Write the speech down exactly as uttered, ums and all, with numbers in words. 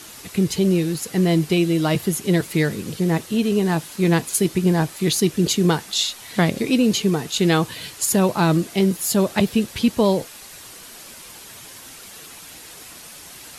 continues, and then daily life is interfering. You're not eating enough. You're not sleeping enough. You're sleeping too much. Right. You're eating too much, you know. So, um, and so I think people